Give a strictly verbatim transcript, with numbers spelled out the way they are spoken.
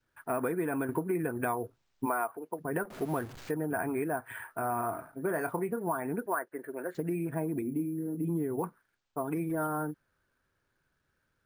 Ờ, bởi vì là mình cũng đi lần đầu mà cũng không phải đất của mình, cho nên là anh nghĩ là ờ, với lại là không đi nước ngoài nữa. Nước ngoài thì thường là nó sẽ đi hay bị đi đi nhiều quá, còn đi ờ,